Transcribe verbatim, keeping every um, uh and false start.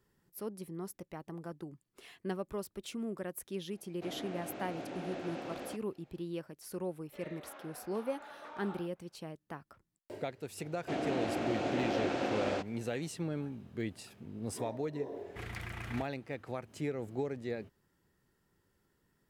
в тысяча девятьсот девяносто пятом году. На вопрос, почему городские жители решили оставить уютную квартиру и переехать в суровые фермерские условия, Андрей отвечает так. Как-то всегда хотелось быть ближе к независимым, быть на свободе. Маленькая квартира в городе